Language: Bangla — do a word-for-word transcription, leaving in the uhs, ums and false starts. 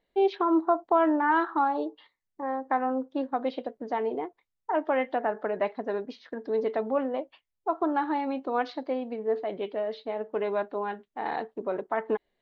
যদি সম্ভবপর না হয়, আ কারণ কি হবে সেটা তো জানি না। তারপরেরটা তারপরে দেখা যাবে। বিশেষ করে তুমি যেটা বললে, তখন না হয় আমি তোমার সাথে এই বিজনেস আইডিয়াটা শেয়ার করে বা তোমার আ কি বলে পার্টনার